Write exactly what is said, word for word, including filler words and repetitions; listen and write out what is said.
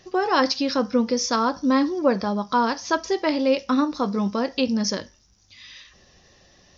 पर आज की खबरों के साथ मैं हूं वर्दा वकार। सबसे पहले अहम खबरों पर एक नज़र।